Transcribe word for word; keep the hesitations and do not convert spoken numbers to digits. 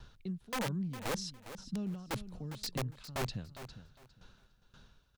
In form, yes, though not, of course, in content.